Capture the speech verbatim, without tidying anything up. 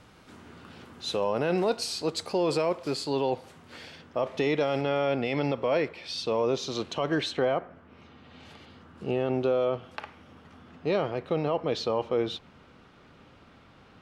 So, and then let's let's close out this little update on uh, naming the bike. So this is a Tugger strap, and uh, yeah, I couldn't help myself. I was